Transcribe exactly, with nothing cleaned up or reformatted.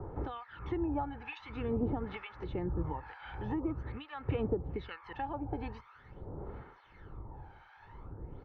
to trzy miliony dwieście dziewięćdziesiąt dziewięć tysięcy złotych. Żywiec milion pięćset tysięcy. Czechowice-Dziedzice